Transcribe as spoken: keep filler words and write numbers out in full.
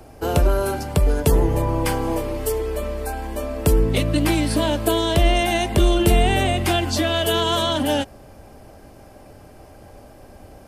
इतनी खताएं तू लेकर चला है।